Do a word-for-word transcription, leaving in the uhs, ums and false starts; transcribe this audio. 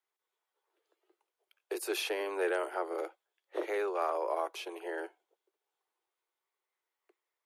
It's a shame they don't have a Halal option here.